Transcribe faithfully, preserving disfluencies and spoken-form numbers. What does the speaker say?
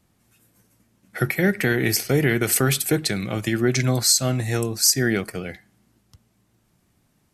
Her character is later the first victim of the original Sun Hill serial killer.